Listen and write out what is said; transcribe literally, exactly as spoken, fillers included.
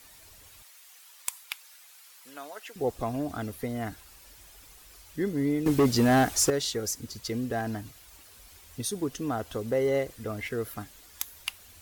Na wɔtwe bɔpa ho anofɛn a Wimiri no begyina Celsius nkyekyɛmu daanan. Nsu botum atɔ bɛyɛ dɔnhwerefa.